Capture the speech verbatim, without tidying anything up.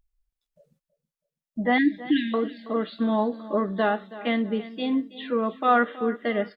Dense clouds or smoke or dust can be seen through a powerful telescope.